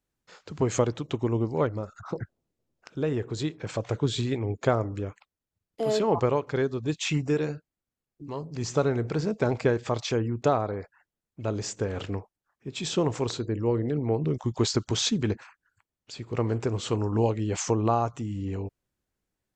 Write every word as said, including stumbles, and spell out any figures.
Tu puoi fare tutto quello che vuoi, ma lei è così, è fatta così, non cambia. Possiamo Esatto. però, credo, decidere, no, di stare nel presente e anche a farci aiutare dall'esterno. E ci sono forse dei luoghi nel mondo in cui questo è possibile. Sicuramente non sono luoghi affollati o